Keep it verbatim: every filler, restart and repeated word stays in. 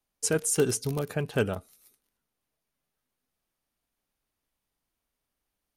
Vorgesetzter ist nun mal kein Teller.